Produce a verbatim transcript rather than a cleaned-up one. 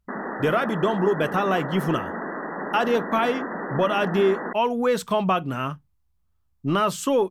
The rabbit don't blow better like give una. I dey kpai, but I dey always come back now. Na so